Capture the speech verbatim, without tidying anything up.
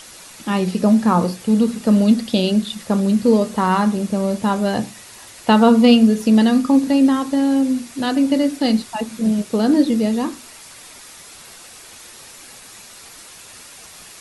Aí fica um caos, tudo fica muito quente, fica muito lotado, então eu tava tava vendo, assim, mas não encontrei nada nada interessante. Tá com planos de viajar?